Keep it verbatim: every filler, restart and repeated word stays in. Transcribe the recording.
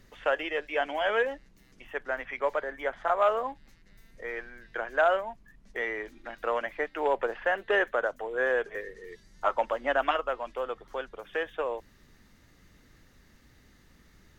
salir el día nueve y se planificó para el día sábado el traslado. Eh, nuestra O N G estuvo presente para poder eh, acompañar a Marta con todo lo que fue el proceso.